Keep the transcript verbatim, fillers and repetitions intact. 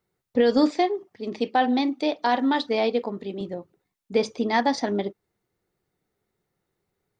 Producen principalmente armas de aire comprimido, destinadas al mercado.